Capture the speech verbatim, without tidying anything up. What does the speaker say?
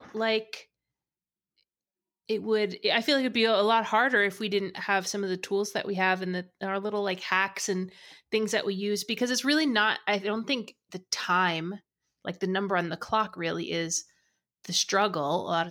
like it would, I feel like it'd be a lot harder if we didn't have some of the tools that we have and the, our little like hacks and things that we use, because it's really not, I don't think the time, like the number on the clock really is the struggle. A lot